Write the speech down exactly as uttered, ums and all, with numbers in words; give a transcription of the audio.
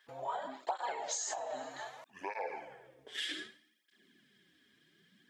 one five seven. Lounge.